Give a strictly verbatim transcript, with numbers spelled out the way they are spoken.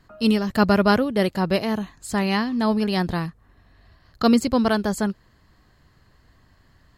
Inilah kabar baru dari K B R, saya Naomi Liandra. Komisi Pemberantasan